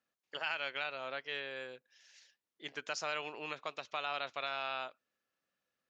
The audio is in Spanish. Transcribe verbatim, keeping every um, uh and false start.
Claro, claro, habrá que intentar saber un- unas cuantas palabras para,